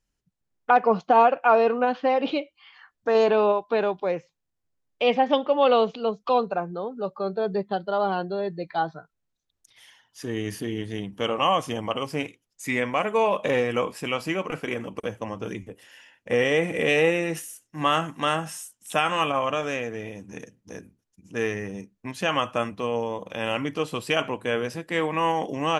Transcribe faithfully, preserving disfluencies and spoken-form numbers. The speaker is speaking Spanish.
acostar a ver una serie, pero, pero pues esas son como los, los contras, ¿no? Los contras de estar trabajando desde casa. Sí, sí, sí, pero no, sin embargo, sí, sin embargo, eh, lo, se lo sigo prefiriendo, pues, como te dije. Es, es más, más sano a la hora de, de, de, de, de- ¿cómo se llama? Tanto en el ámbito social, porque a veces que uno, uno